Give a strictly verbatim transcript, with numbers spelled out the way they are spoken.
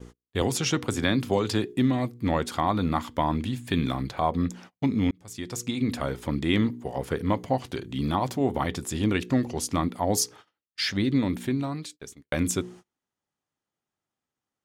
Der russische Präsident wollte immer neutrale Nachbarn wie Finnland haben und nun passiert das Gegenteil von dem, worauf er immer pochte. Die NATO weitet sich in Richtung Russland aus. Schweden und Finnland, dessen Grenze